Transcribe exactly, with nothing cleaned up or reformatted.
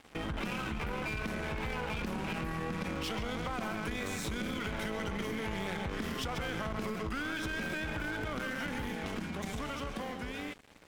Je me baladais sous le coin de minuit, j'avais un peu bu, j'étais plutôt léger, quand soudain j'entendis